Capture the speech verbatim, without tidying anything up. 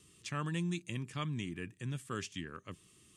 determining the income needed in the first year of